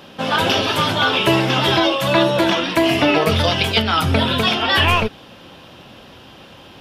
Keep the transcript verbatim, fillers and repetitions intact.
Puro exotic yan ah.